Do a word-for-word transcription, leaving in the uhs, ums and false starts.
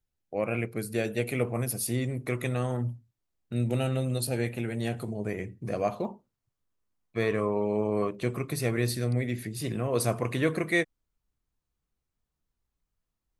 Órale, pues ya, ya que lo pones así, creo que no, mm, bueno, no, no sabía que él venía como de, de abajo, pero yo creo que sí habría sido muy difícil, ¿no? O sea, porque yo creo que